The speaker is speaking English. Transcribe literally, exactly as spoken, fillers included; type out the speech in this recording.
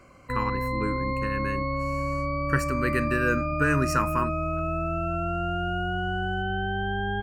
Cardiff, Luton came in. Preston Wigan didn't. Burnley, Southampton.